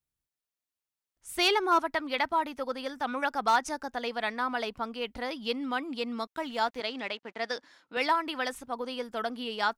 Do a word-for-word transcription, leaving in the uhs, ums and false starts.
சேலம் மாவட்டம் எடப்பாடி தொகுதியில் தமிழக பாஜக தலைவர் அண்ணாமலை பங்கேற்ற என் மண் என் மக்கள் யாத்திரை நடைபெற்றது. வெள்ளாண்டி வலசு பகுதியில் தொடங்கிய யாத்திரை